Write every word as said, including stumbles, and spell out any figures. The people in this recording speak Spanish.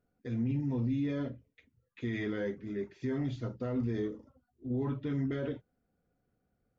el mismo día que la elección estatal de Wurtemberg.